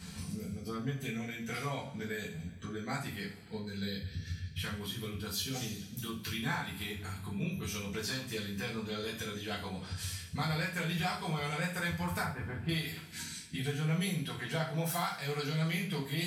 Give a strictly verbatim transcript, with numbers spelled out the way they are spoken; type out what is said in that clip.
Naturalmente non entrerò nelle problematiche o nelle, diciamo così, valutazioni dottrinali che comunque sono presenti all'interno della lettera di Giacomo, ma la lettera di Giacomo è una lettera importante perché il ragionamento che Giacomo fa è un ragionamento che